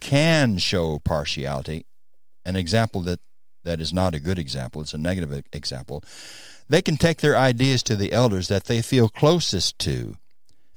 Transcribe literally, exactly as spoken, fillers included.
can show partiality, an example that, that is not a good example, it's a negative example, they can take their ideas to the elders that they feel closest to,